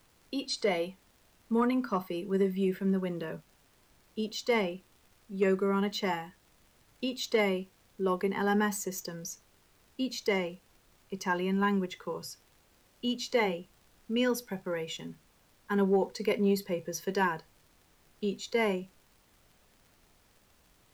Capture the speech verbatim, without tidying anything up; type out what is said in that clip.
Each day, morning coffee with a view from the window. Each day, yoga on a chair. Each day, login L M S systems. Each day, Italian language course. Each day, meals preparation, and a walk to get newspapers for Dad. Each day,